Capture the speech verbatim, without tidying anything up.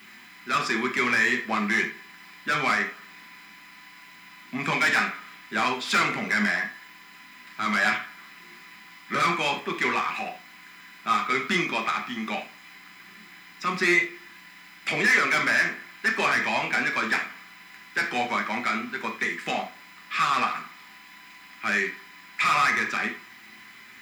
有時會叫你混亂，因為唔同嘅人有相同嘅名，係咪啊？兩個都叫拿鶴啊，佢邊個打邊個？甚至同一樣嘅名，一個係講緊一個人，一個個係講緊一個地方。哈蘭係他拉嘅仔，